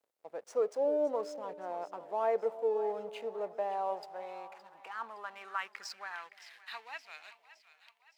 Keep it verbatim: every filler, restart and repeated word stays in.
of it. So it's almost like a, a vibraphone, tubular bells, very kind of gamelan-y like as well. However,